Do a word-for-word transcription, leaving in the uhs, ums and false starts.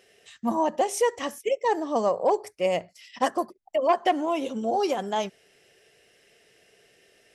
もう私は達成感の方が多くて、あ、ここで終わった、もうやもうやんない